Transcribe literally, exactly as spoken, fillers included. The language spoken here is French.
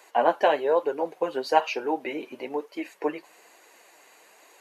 À l'intérieur, de nombreuses arches lobées et des motifs polychromatiques.